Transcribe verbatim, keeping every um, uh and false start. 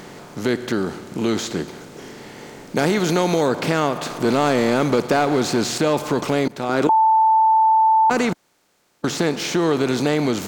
Victor Lustig. Now, he was no more a count than I am, but that was his self-proclaimed title. Not even one hundred percent sure that his name was